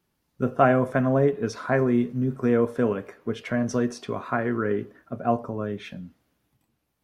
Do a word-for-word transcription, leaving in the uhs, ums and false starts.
The thiophenolate is highly nucleophilic, which translates to a high rate of alkylation.